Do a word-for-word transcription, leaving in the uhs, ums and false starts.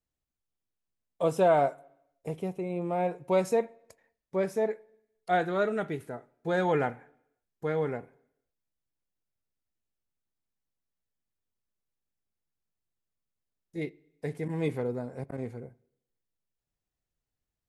O sea, es que este animal puede ser, puede ser, a ver, te voy a dar una pista. Puede volar, puede volar. Sí, es que es mamífero, ta- es mamífero.